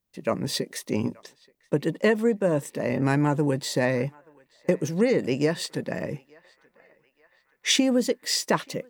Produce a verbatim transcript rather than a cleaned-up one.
on the sixteenth, but at every birthday my mother would say, "It was really yesterday." She was ecstatic